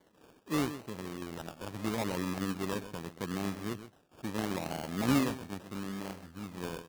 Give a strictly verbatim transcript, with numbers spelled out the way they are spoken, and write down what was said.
et sur les, la R D A, la humanité de l'Est, avec elle manger, suivant la manière dont ces mémoires vivent